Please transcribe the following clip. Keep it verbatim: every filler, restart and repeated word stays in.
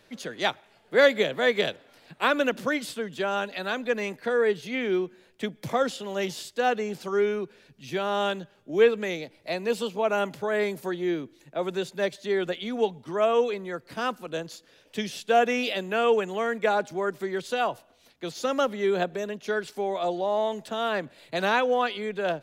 Preacher, yeah. Very good, very good. I'm going to preach through John, and I'm going to encourage you to personally study through John with me. And this is what I'm praying for you over this next year, that you will grow in your confidence to study and know and learn God's Word for yourself. Because some of you have been in church for a long time, and I want you to